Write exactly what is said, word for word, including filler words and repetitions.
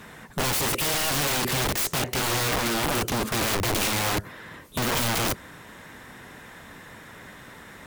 versus A's where you're kind of expecting it or not looking for a big hair. You can just